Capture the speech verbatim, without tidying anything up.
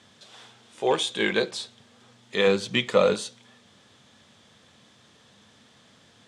for students is because